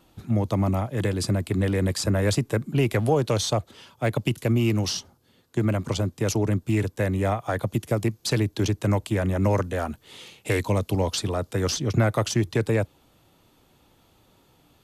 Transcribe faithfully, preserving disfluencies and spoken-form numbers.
muutamana edellisenäkin neljänneksenä. Ja sitten liikevoitoissa aika pitkä miinus, kymmenen prosenttia suurin piirtein, ja aika pitkälti selittyy sitten Nokian ja Nordean heikolla tuloksilla. Että jos, jos nämä kaksi yhtiötä jättää